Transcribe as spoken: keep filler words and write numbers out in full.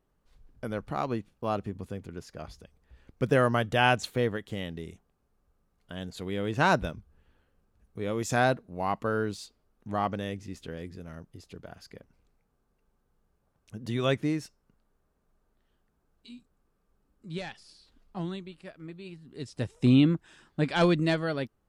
and they're probably, a lot of people think they're disgusting, but they were my dad's favorite candy. And so we always had them. We always had Whoppers, Robin eggs, Easter eggs in our Easter basket. Do you like these? Yes. Only because maybe it's the theme. Like I would never like